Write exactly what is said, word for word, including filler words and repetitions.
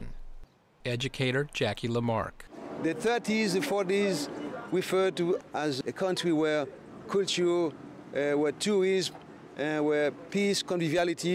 Educator Jackie Lamarck. The thirties, the forties referred to as a country where culture, uh, where tourism, uh, where peace, conviviality